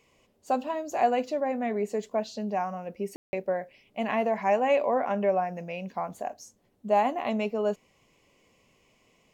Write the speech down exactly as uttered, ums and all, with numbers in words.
Sometimes I like to write my research question down on a piece of paper and either highlight or underline the main concepts. Then I make a list